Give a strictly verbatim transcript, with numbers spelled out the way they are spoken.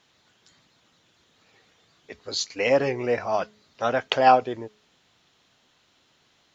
It was glaringly hot, not a cloud in it.